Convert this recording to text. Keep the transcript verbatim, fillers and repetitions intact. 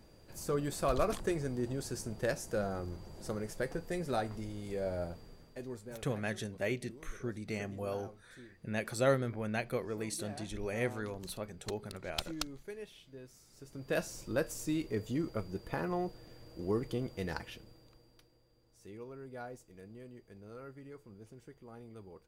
So you saw a lot of things in the new system test, um, some unexpected things like the uh, Edwards Band. To imagine they did pretty damn well in that, because I remember when that got released on digital, everyone was fucking talking about it. To finish this system test, let's see a view of the panel working in action. See you later, guys, in, a new, in another video from Vincent Trick lining the board.